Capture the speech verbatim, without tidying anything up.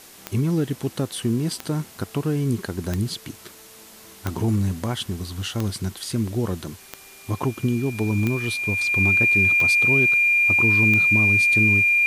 имела репутацию места, которое никогда не спит. Огромная башня возвышалась над всем городом. Вокруг нее было множество вспомогательных построек, окруженных малой стеной,